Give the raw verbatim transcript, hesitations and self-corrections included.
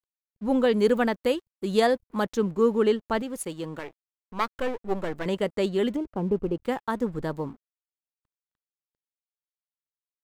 உங்கள் நிறுவனத்தை யெல்ப் மற்றும் கூகிளில் பதிவு செய்யுங்கள், மக்கள் உங்கள் வணிகத்தை எளிதில் கண்டுபிடிக்க அது உதவும்.